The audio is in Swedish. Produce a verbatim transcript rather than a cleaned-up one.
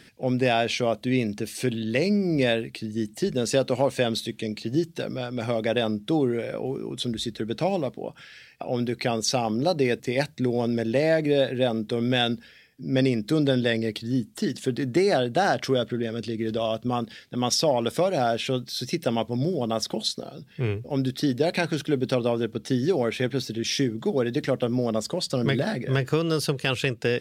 om det är så att du inte förlänger kredittiden. Säg att du har fem stycken krediter med, med höga räntor och, och, som du sitter och betalar på. Om du kan samla det till ett lån med lägre räntor men, men inte under en längre kredittid. För det, det är, där tror jag problemet ligger idag. Att man, när man saluför det här så, så tittar man på månadskostnaden. Mm. Om du tidigare kanske skulle betala av det på tio år så är det plötsligt tjugo år. Det är klart att månadskostnaden men, är lägre. Men kunden som kanske inte